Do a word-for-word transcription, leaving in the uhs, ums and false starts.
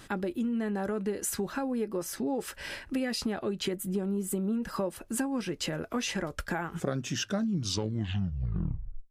Aby inne narody słuchały jego słów, wyjaśnia ojciec Dionizy Mindhoff, założyciel ośrodka. Franciszkanin założył